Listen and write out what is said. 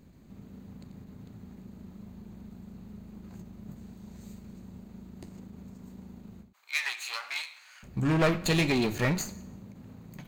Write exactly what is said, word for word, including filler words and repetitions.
ये देखिए अभी ब्लू लाइट चली गई है फ्रेंड्स।